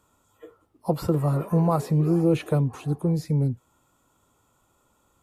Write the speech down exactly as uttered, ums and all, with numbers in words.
Observar um máximo de dois campos de conhecimento